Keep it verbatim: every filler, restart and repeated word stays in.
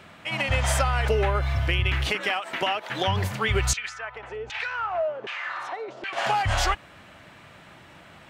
Aiden inside four. Baiting kick out Buck. Long three with two seconds is good. Buck.